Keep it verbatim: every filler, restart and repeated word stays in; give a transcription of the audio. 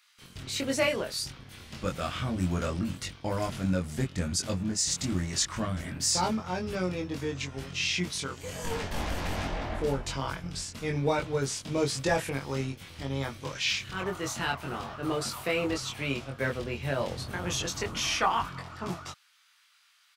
She was A-list. But the Hollywood elite are often the victims of mysterious crimes. Some unknown individual shoots her four times in what was most definitely an ambush. How did this happen on the most famous street of Beverly Hills? I was just in shock.